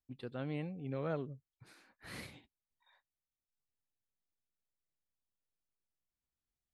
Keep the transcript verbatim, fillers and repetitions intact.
Y yo también, y no verlo.